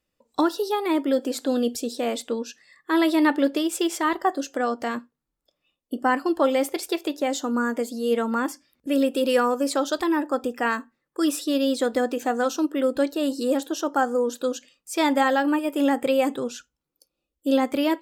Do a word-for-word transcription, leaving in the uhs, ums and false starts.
Όχι για να εμπλουτιστούν οι ψυχές τους, αλλά για να πλουτίσει η σάρκα τους πρώτα. Υπάρχουν πολλές θρησκευτικές ομάδες γύρω μας, δηλητηριώδεις όσο τα ναρκωτικά, που ισχυρίζονται ότι θα δώσουν πλούτο και υγεία στους οπαδούς τους σε αντάλλαγμα για τη λατρεία τους. Η λατρεία